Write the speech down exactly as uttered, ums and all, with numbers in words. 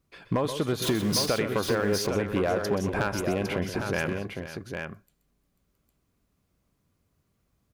Most of the students study for various Olympiads when pass the entrance exam.